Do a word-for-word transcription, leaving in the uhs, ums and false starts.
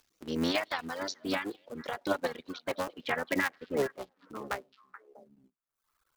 bi mila hamazazpian kontratua berrikusteko itxaropena aurkeztu dute, nonbait.